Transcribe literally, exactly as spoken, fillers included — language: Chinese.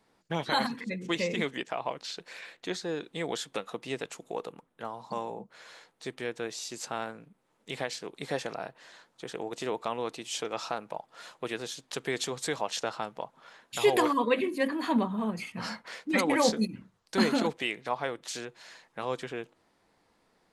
可以不一可以。定比它好吃，就是因为我是本科毕业的出国的嘛，然后这边的西餐一开始一开始来，就是我记得我刚落地吃了个汉堡，我觉得是这辈子吃过最好吃的汉堡，然是的，后我我就觉得他们汉堡好好吃啊，因为是但是我吃肉饼。对肉饼，然后还有汁，然后就是